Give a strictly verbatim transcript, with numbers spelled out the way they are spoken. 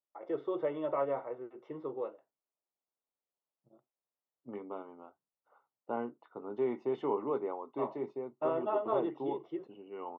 啊，就说出来应该大家还是听说过的。嗯，明白明白。但是可能这些是我弱点，我对这些呃，那那我就提提就是这种